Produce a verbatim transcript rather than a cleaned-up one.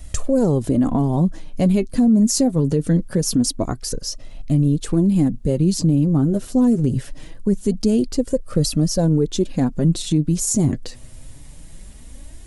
twelve in all, and had come in several different Christmas boxes, and each one had Betty's name on the flyleaf, with the date of the Christmas on which it happened to be sent.